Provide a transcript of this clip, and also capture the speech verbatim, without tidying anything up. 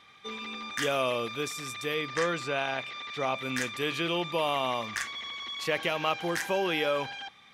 Yo, this is Dave Burzak dropping the digital bomb. Check out my portfolio.